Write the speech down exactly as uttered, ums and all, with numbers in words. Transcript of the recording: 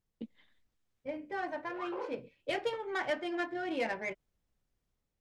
Então, exatamente. Eu tenho uma, eu tenho uma teoria, na verdade.